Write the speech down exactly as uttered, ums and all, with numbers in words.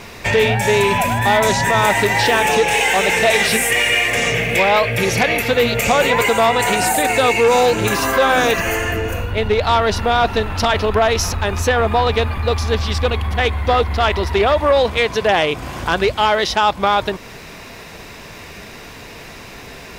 Being the Irish Marathon champion on occasion. Well, he's heading for the podium at the moment. He's fifth overall, he's third in the Irish Marathon title race, and Sarah Mulligan looks as if she's going to take both titles, the overall here today and the Irish Half Marathon.